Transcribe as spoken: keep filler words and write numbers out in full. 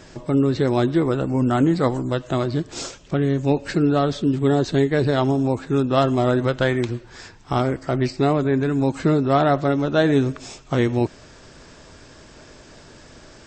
આપણનું છે વાંચજો બધા, બહુ નાની ચોપડ બતાવે છે, પણ એ મોક્ષનું દ્વાર જૂના સ્વામી કહે છે આમાં મોક્ષનું દ્વાર મહારાજ બતાવી દીધું. આ વિસ્નાવતની અંદર મોક્ષનું દ્વાર આપણને બતાવી દીધું. હવે મોક્ષ